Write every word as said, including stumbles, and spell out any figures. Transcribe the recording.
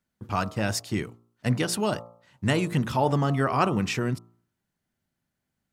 podcast queue. And guess what? Now you can call them on your auto insurance